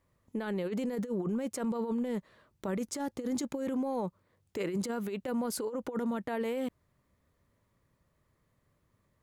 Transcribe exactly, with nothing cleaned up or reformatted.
நான் எழுதினது உண்மை சம்பவம்னு படிச்சா தெரிஞ்சு போயிருமோ? தெரிஞ்சா வீட்டம்மா சோறு போட மாட்டாளே.